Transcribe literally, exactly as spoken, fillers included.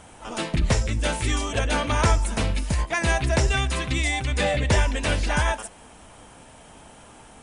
It's just you that I'm after. Got lots of love to give, baby, that me no shot.